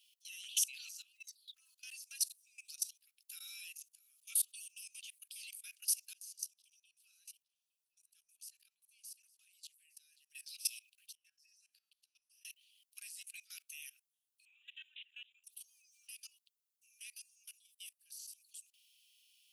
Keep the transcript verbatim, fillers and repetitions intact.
E aí eles casam e eles vão pra lugares mais comuns, assim, capitais e tal. Eu gosto do Nômade porque ele vai pra cidades assim que ninguém vai. Então você acaba conhecendo o país de verdade mesmo, assim, porque às vezes a capital é, por exemplo, a Inglaterra. Londres é uma cidade muito mega, megalomaníaca, assim,